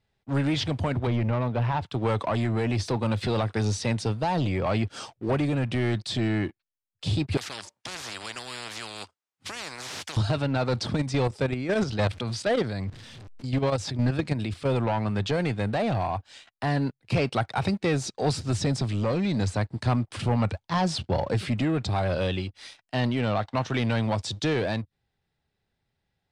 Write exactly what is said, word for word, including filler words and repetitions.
reaching a point where you no longer have to work, are you really still going to feel like there's a sense of value? Are you? What are you going to do to keep yourself busy when all of your friends still have another twenty or thirty years left of saving? You are significantly further along on the journey than they are. And Kate, like, I think there's also the sense of loneliness that can come from it as well if you do retire early and, you know, like not really knowing what to do. And